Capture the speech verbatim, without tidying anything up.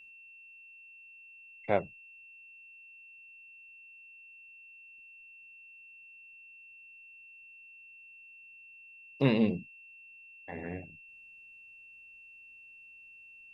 ครับอืมอืมอ่า